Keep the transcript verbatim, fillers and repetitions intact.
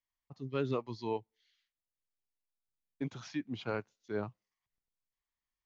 Art und Weise, aber so interessiert mich halt sehr.